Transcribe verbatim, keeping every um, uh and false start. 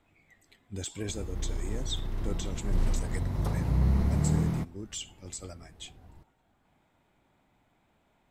Després de dotze dies, tots els membres d'aquest moviment van ser detinguts pels alemanys.